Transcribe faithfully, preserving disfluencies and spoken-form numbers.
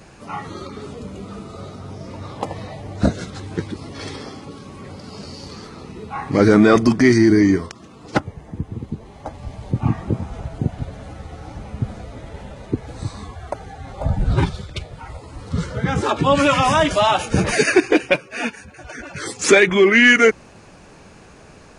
मैं कहने दुखे ही रही हो essa pomba jogar lá embaixo. Segue o líder.